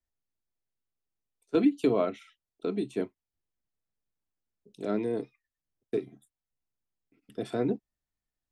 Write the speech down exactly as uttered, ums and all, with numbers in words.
Tabii ki var. Tabii ki. Yani e efendim?